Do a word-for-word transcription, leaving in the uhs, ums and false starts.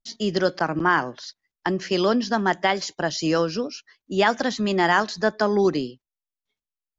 hidrotermals en filons de metalls preciosos i altres minerals de tel·luri.